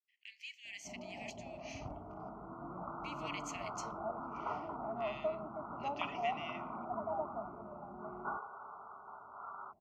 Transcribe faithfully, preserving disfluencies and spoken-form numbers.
Und wie war das für dich? Hast du, wie war die Zeit? Ähm, natürlich, wenn ich